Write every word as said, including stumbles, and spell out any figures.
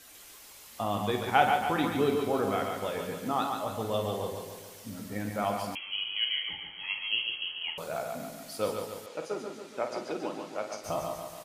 Um, they've had pretty good quarterback play, but not of the level of you know, Dan Fouts and like that. So that's a that's a good one. That's tough.